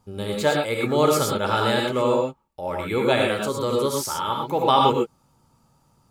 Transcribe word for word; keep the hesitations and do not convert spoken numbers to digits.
चेन्नयच्या एग्मोर संग्रहालयांतलो ऑडियो गायडाचो दर्जो सामको बाबत.